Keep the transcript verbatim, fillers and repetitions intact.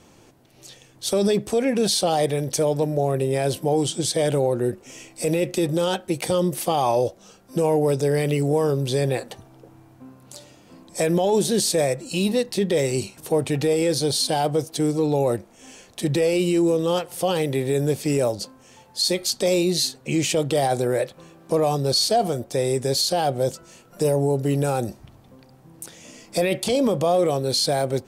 So they put it aside until the morning, as Moses had ordered, and it did not become foul, nor were there any worms in it. And Moses said, "Eat it today, for today is a Sabbath to the Lord. Today you will not find it in the fields. Six days you shall gather it, but on the seventh day, the Sabbath, there will be none." And it came about on the Sabbath